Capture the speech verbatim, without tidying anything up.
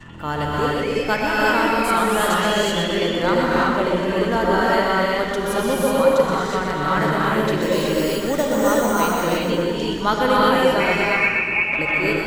காலத்தில் கர்நாடக சாம்ராஜ்யங்களின் கிராம மக்களின் பொருளாதார மற்றும் சமூக மாற்றத்திற்கான நாடக நிகழ்ச்சிகளை ஊடகமாக பயன்படுத்தி மகளிர்